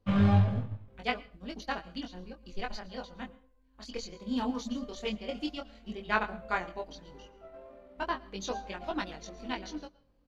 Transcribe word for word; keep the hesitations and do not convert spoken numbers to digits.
A Yaro no le gustaba que el dinosaurio hiciera pasar miedo a su hermano, así que se detenía unos minutos frente al edificio y le miraba con cara de pocos amigos. Papá pensó que la mejor manera de solucionar el asunto